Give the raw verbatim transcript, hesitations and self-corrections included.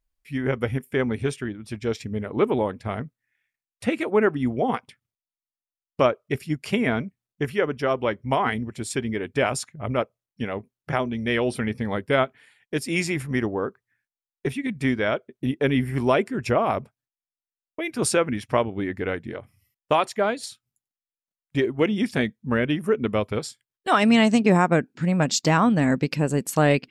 if you have a family history that would suggest you may not live a long time, take it whenever you want. But if you can, if you have a job like mine, which is sitting at a desk, I'm not, you know, pounding nails or anything like that. It's easy for me to work. If you could do that, and if you like your job, wait until seventy is probably a good idea. Thoughts, guys? What do you think, Miranda? You've written about this. No, I mean, I think you have it pretty much down there, because it's like,